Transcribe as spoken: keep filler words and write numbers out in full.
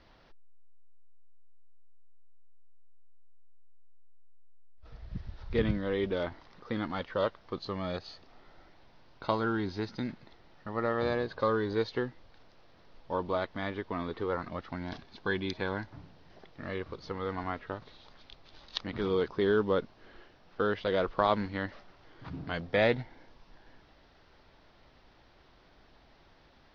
Getting ready to clean up my truck, put some of this color resistant or whatever that is, color resistor or black magic, one of the two, I don't know which one yet, spray detailer. Getting ready to put some of them on my truck, make it a little bit clearer. But first I got a problem here. My bed